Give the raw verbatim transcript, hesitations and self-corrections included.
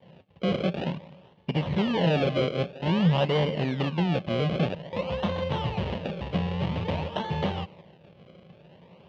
It is highly available at any hardware and building material.